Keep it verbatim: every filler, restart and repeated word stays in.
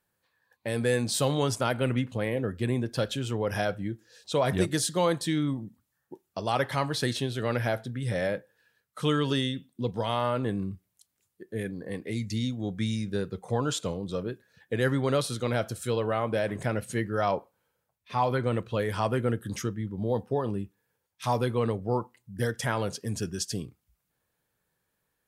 and then someone's not going to be playing or getting the touches or what have you. So I yep. think it's going to, a lot of conversations are going to have to be had. Clearly, LeBron and and and A D will be the the cornerstones of it, and everyone else is going to have to feel around that and kind of figure out how they're going to play, how they're going to contribute, but more importantly, how they're going to work their talents into this team.